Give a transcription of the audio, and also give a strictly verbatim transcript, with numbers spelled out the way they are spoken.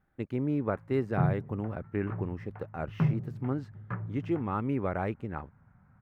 نکیمی ورتے زاے کُنوُہ اپریل کُنوُہ شیٚتھ تہٕ ارشیٖتھ منٛز، یہِ چھِ مامی وراے کے ناو۔